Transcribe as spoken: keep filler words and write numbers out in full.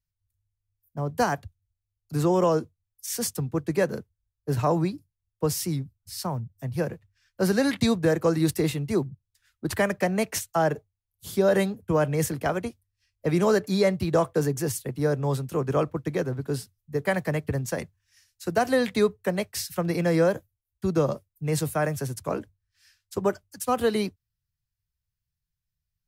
Now that, this overall system put together, is how we perceive sound and hear it. There's a little tube there called the eustachian tube, which kind of connects our hearing to our nasal cavity. And we know that E N T doctors exist, right? Ear, nose, and throat. They're all put together because they're kind of connected inside. So that little tube connects from the inner ear to the nasopharynx, as it's called. So, but it's not really